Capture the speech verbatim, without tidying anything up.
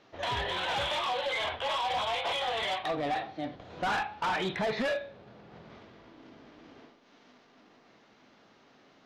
OK， 来，先三二一，开始。